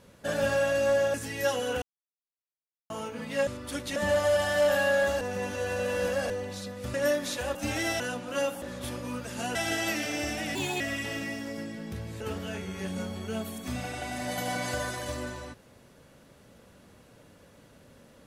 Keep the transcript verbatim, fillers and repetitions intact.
از یاران روی تو کش امشب دیرم رفت چون همی رقیه هم رفتی